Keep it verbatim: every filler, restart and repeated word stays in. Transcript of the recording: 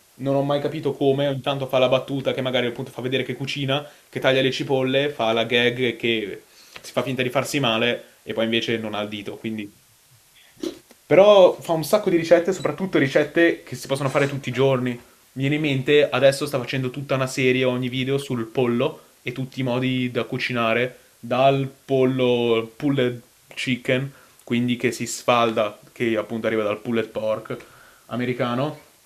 Non ho mai capito come, ogni tanto fa la battuta che magari appunto fa vedere che cucina, che taglia le cipolle, fa la gag che si fa finta di farsi male e poi invece non ha il dito, quindi... Però fa un sacco di ricette, soprattutto ricette che si possono fare tutti i giorni. Mi viene in mente, adesso sta facendo tutta una serie, ogni video sul pollo e tutti i modi da cucinare, dal pollo pulled chicken, quindi che si sfalda, che appunto arriva dal pulled pork americano,